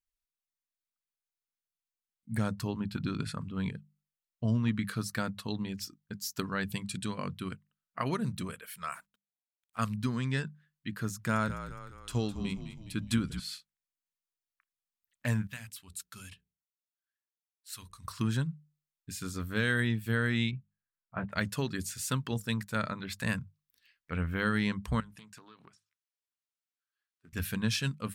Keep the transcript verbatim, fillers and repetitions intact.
God told me to do this. I'm doing it. Only because God told me it's it's the right thing to do, I'll do it. I wouldn't do it if not. I'm doing it because God, God, God told, told me, me to do this. And that's what's good. So conclusion, this is a very, very, I, I told you, it's a simple thing to understand, but a very important thing to live with. The definition of